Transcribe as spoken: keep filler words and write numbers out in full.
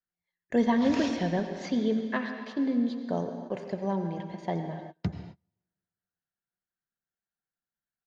Roedd angen gweithio fel tîm ac yn unigol wrth gyflawni'r pethau yma.